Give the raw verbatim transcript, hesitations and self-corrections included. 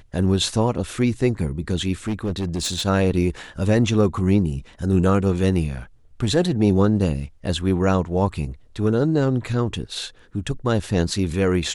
and was thought a free thinker because he frequented the society of Angelo Carini and Leonardo Venier, presented me one day, as we were out walking, to an unknown countess who took my fancy very